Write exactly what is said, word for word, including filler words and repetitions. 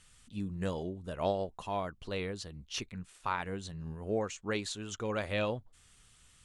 You know that all card players and chicken fighters and horse racers go to hell.